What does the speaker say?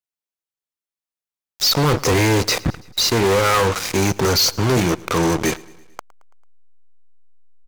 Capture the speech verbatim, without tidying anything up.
Смотреть сериал «Фитнес» на ютубе.